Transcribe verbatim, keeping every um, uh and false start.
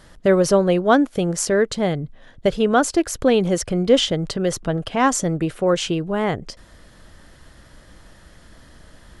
There was only one thing certain, that he must explain his condition to Miss Boncassen before she went.